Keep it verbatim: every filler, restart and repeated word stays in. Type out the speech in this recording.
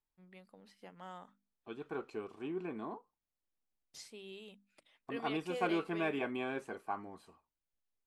muy bien cómo se llamaba. Oye, pero qué horrible, ¿no? Sí, A, pero a mí mira eso que es algo que me daría David, miedo de ser famoso.